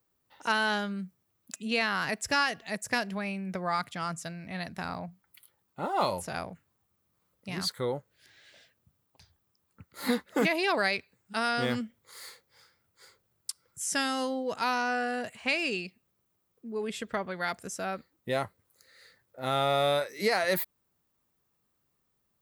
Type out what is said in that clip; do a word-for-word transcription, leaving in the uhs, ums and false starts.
Um, yeah, it's got it's got Dwayne The Rock Johnson in it though. Oh, so yeah, he's cool. Yeah, he all right. Um, yeah. So, uh, hey, well, we should probably wrap this up. Yeah. Uh, yeah. If